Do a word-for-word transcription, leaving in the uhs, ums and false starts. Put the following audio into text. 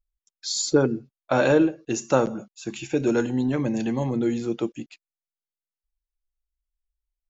Seul Al est stable, ce qui fait de l'aluminium un élément monoisotopique.